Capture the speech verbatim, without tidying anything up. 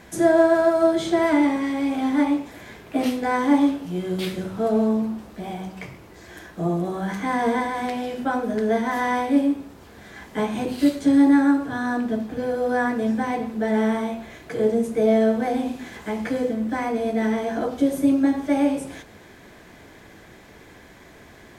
So shy, and I used to hold back or hide from the light. I had to turn up on the blue uninvited, but I couldn't stay away. I couldn't find it. I hope to see my face.